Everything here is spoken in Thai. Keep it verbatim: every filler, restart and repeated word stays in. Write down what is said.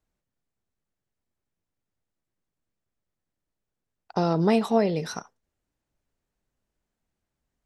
เอ่อไม่ค่อยเลยค่ะ